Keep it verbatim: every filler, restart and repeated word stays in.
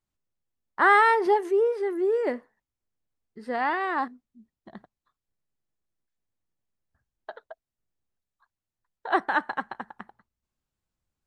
Ah, já vi, já vi. Já.